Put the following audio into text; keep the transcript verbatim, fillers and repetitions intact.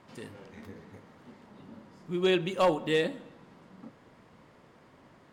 We will be out there